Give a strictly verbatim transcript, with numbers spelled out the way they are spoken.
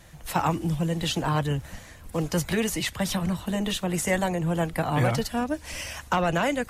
verarmten holländischen Adel. Und das Blöde ist, ich spreche auch noch Holländisch, weil ich sehr lange in Holland gearbeitet ja. habe. Aber nein, der